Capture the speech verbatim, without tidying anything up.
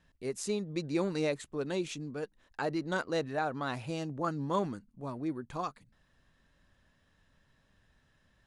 It seemed to be the only explanation, but I did not let it out of my hand one moment while we were talking.